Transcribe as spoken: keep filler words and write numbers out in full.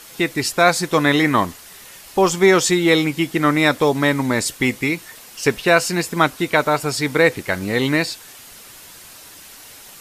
και τη στάση των Ελλήνων. Πώς βίωσε η ελληνική κοινωνία το μένουμε σπίτι, σε ποια συναισθηματική κατάσταση βρέθηκαν οι Έλληνες,